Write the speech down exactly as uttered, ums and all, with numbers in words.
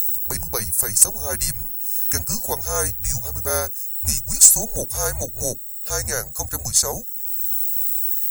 bảy mươi bảy phẩy sáu mươi hai điểm, căn cứ khoản hai điều hai mươi ba Nghị quyết số một hai một một trên hai nghìn không trăm mười sáu.